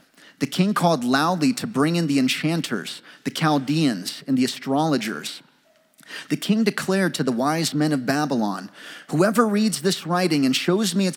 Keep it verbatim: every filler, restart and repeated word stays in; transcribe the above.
The king called loudly to bring in the enchanters, the Chaldeans, and the astrologers. The king declared to the wise men of Babylon, whoever reads this writing and shows me its